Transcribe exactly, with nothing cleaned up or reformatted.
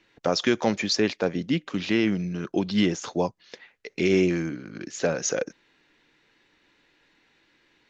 Parce que, comme tu sais, je t'avais dit que j'ai une Audi S trois et euh, ça, ça,